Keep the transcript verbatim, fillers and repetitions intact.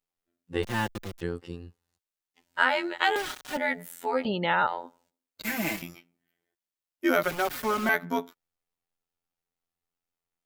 They had to be joking. I'm at one hundred forty now. Dang. You have enough for a MacBook?